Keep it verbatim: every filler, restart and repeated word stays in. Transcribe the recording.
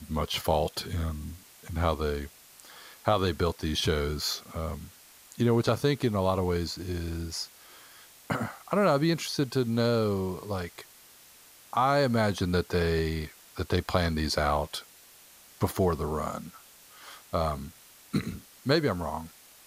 much fault in in how they how they built these shows. Um, you know, which I think in a lot of ways is, I don't know. I'd be interested to know. Like, I imagine that they that they planned these out before the run. Um, maybe I'm wrong.